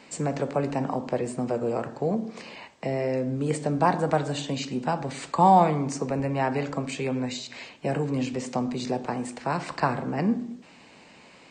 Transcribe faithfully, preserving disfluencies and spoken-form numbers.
z Metropolitan Opery z Nowego Jorku. Jestem bardzo, bardzo szczęśliwa, bo w końcu będę miała wielką przyjemność ja również wystąpić dla Państwa w Carmen.